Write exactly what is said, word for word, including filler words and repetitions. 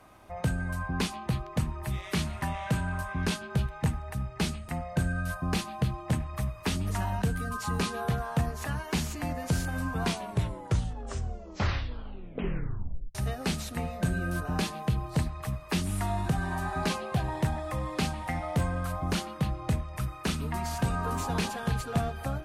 Sometimes love